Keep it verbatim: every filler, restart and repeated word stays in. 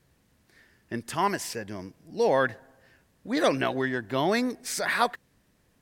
And Thomas said to him, Lord, we don't know where you're going, so how